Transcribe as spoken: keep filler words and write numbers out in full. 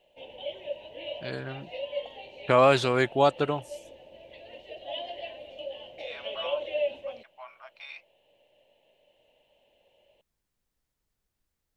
Eh, caballo B cuatro. Bien, bro. Aquí pon, aquí.